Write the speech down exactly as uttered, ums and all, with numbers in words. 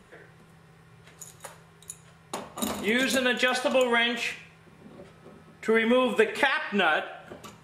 Use an adjustable wrench to remove the cap nut